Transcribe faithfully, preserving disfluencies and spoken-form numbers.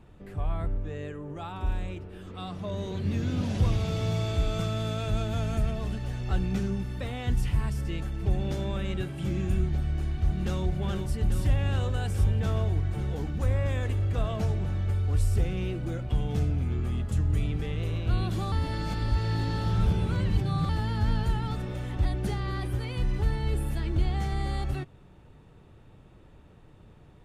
Carpet ride, a whole new world, a new fantastic point of view. No one to tell us no, or where to go, or say we're only dreaming. A whole world, a dazzling place I never.